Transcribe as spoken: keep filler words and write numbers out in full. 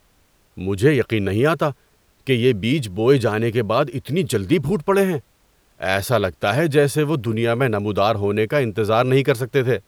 مجھے یقین نہیں آتا کہ یہ بیج بوئے جانے کے بعد اتنی جلدی پھوٹ پڑے ہیں! ایسا لگتا ہے جیسے وہ دنیا میں نمودار ہونے کا انتظار نہیں کر سکتے تھے۔